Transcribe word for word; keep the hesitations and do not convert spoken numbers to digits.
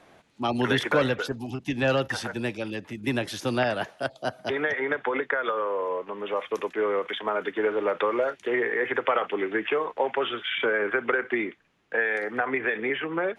Μα μου δυσκόλεψε που την ερώτηση την έκανε, την δίναξε στον αέρα. Είναι, είναι πολύ καλό νομίζω αυτό το οποίο επισημάνατε κύριε Δελατόλα και έχετε πάρα πολύ δίκιο. Όπως ε, δεν πρέπει ε, να μηδενίζουμε